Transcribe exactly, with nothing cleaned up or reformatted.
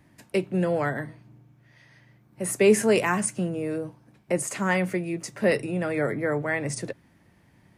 ignore. It's basically asking you, it's time for you to put, you know, your, your awareness to